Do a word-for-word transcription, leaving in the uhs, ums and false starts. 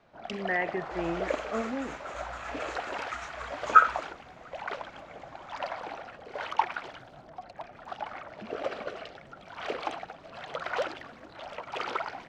magazines a week.